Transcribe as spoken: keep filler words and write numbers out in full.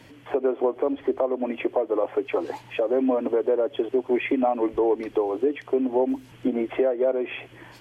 să dezvoltăm Spitalul Municipal de la Săciole. Și avem în vedere acest lucru și în anul două mii douăzeci, când vom iniția iarăși